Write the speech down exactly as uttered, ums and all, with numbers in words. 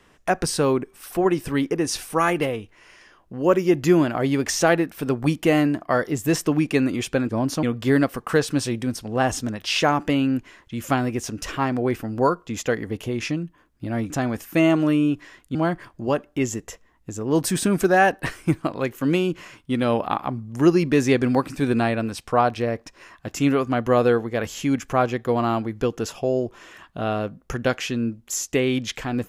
episode forty-three. It is Friday. What are you doing? Are you excited for the weekend? Or is this the weekend that you're spending going somewhere? You know, gearing up for Christmas? Are you doing some last minute shopping? Do you finally get some time away from work? Do you start your vacation? You know, are you time with family? Somewhere? What is it? Is it a little too soon for that? You know, like for me, you know, I'm really busy. I've been working through the night on this project. I teamed up with my brother. We got a huge project going on. We built this whole uh, production stage kind of